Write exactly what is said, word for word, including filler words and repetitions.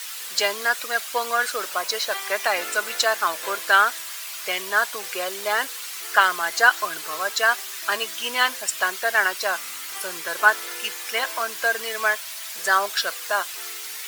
जेन्ना तुवें पंगड सोडपाचे शक्यतायेचो विचार हांव करतां तेन्ना तूं गेल्ल्यान कामाच्या अणभवाच्या आनी गिन्यान हस्तांतरणाच्या संदर्भांत कितलें अंतर निर्माण जावंक शकता